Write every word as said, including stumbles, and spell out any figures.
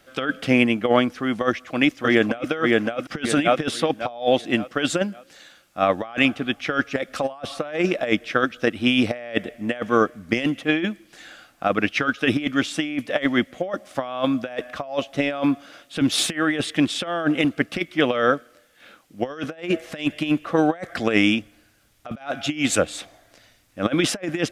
thirteen and going through verse twenty-three, another, another prison epistle, Paul's in prison, uh, writing to the church at Colossae, a church that he had never been to, uh, but a church that he had received a report from that caused him some serious concern. In particular, were they thinking correctly about Jesus? And let me say this